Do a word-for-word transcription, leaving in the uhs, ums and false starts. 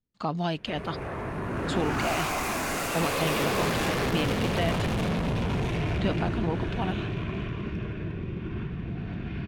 on vaikeata sulkea omat henkilökohtaiset mielipiteet työpaikan ulkopuolella.